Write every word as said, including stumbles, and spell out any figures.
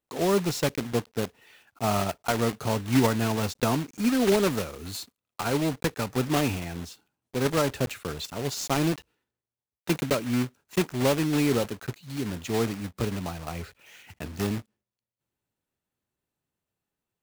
or the second book that uh, I wrote called You Are Now Less Dumb, either one of those, I will pick up with my hands, whatever I touch first. I will sign it, think about you, think lovingly about the cookie and the joy that you put into my life, and then